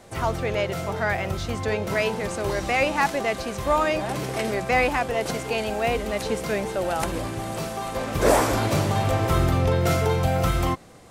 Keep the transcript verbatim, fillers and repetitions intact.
Health related for her, and she's doing great here, so we're very happy that she's growing, and we're very happy that she's gaining weight and that she's doing so well here.